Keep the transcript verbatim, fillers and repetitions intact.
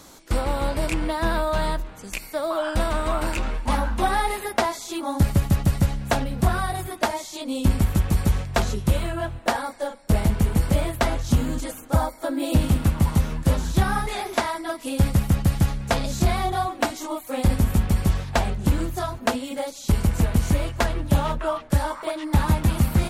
Calling now after so long. Now what is it that she wants? Tell me what is it that she needs? Did she hear about the brand new biz that you just bought for me? Cause y'all didn't have no kids, didn't share no mutual friends, and you told me that she turned trick when y'all broke up in ninety-six.